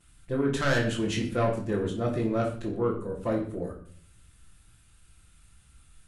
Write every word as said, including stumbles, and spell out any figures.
There were times when she felt that there was nothing left to work or fight for.